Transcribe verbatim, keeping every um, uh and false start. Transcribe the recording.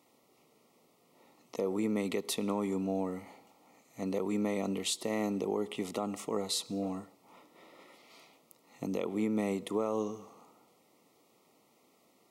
that we may get to know you more, and that we may understand the work you've done for us more, and that we may dwell